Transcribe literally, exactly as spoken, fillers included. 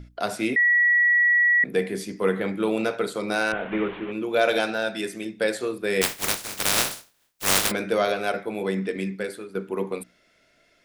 así, de que si, por ejemplo, una persona, digo, si un lugar gana diez mil pesos de puras entradas, probablemente va a ganar como veinte mil pesos de puro consumo.